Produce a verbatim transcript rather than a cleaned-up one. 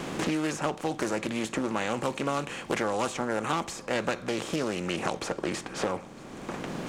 Heal is helpful because I could use two of my own Pokemon, which are a lot stronger than Hops, uh, but the healing me helps at least, so